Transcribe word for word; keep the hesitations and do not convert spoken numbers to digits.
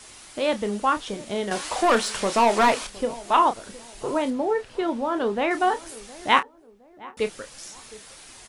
They had been watching, and of course 'twas all right to kill father, but when Mort killed one o' their bucks, that difference.